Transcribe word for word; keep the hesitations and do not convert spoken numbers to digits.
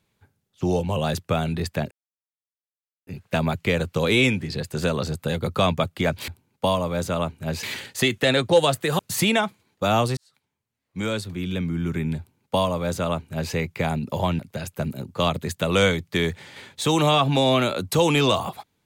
suomalaisbändistä. Tämä kertoo entisestä sellaisesta, joka comebackia Paula Vesala. Sitten kovasti Sinä pääosissa, myös Ville Myllyrin Paula Vesala sekä on tästä kaartista löytyy. Sun hahmo on Tony Love.